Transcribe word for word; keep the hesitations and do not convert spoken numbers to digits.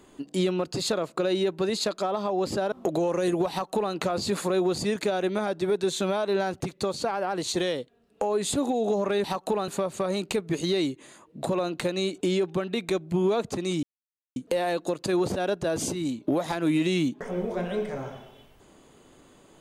iyo marti sharaf kale iyo badi shaqaalaha wasaaradda ugu horeyn waxa kulankaasi furay wasiirka arrimaha dibadda Soomaaliland Doctor Saad Cali Shire oo isagu ugu horeyn waxa kulan faahfaahin ka bixiyay kulankani iyo bandhiga buugaagtani ee ay qortay wasaaraddaasi waxaanu yiri ugu qancin karaa